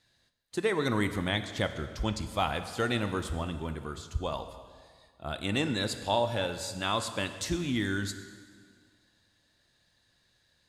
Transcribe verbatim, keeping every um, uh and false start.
Today we're going to read from Acts chapter twenty-five, starting in verse one and going to verse twelve. Uh, and in this, Paul has now spent two years